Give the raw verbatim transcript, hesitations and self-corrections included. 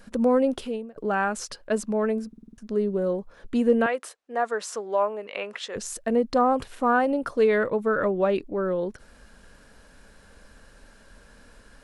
The morning came at last, as mornings will be, the nights never so long and anxious, and it dawned fine and clear over a white world.